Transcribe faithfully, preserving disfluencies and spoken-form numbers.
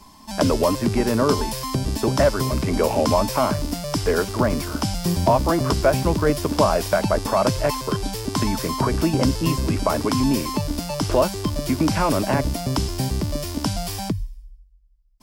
and the ones who get in early so everyone can go home on time. There's Grainger, offering professional-grade supplies backed by product experts so you can quickly and easily find what you need. Plus, you can count on access.